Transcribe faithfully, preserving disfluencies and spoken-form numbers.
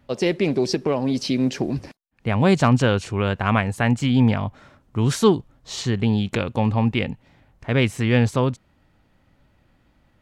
这些病毒是不容易清除。两位长者除了打满三剂疫苗，茹素是另一个共通点。台北慈院搜